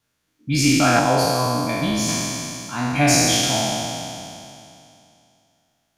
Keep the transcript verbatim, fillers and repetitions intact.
Wie sich bei der Ausgrabung erwies, ein Kesselstrom.